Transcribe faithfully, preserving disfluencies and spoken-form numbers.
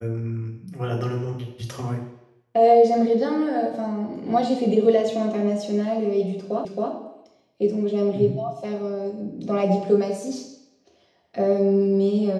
hem, voilà, dans le monde du du travail? Heu, j'aimerais bien, heu, enfin, moi j'ai fait des relations internationales, heu, et du droit droit et donc j'aimerais Mmh mh. bien faire, heu, dans la diplomatie, heu, mais heu